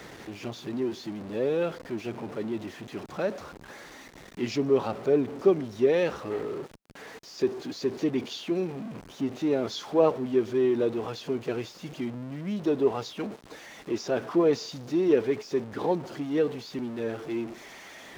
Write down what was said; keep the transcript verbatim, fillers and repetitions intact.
j'enseignais au séminaire, que j'accompagnais des futurs prêtres. Et je me rappelle comme hier euh, cette, cette élection qui était un soir où il y avait l'adoration eucharistique et une nuit d'adoration. Et ça a coïncidé avec cette grande prière du séminaire. Et